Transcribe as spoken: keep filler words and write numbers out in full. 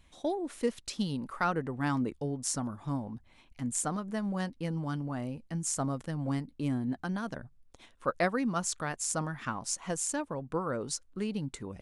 Whole fifteen crowded around the old summer home, and some of them went in one way and some of them went in another. For every muskrat summer house has several burrows leading to it.